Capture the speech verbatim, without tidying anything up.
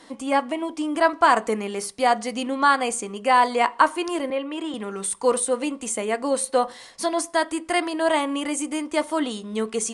avvenuti in gran parte nelle spiagge di Numana e Senigallia, a finire nel mirino lo scorso ventisei agosto sono stati tre minorenni residenti a Foligno che si